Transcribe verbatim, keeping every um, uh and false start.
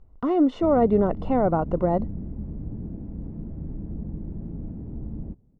I am sure I do not care about the bread.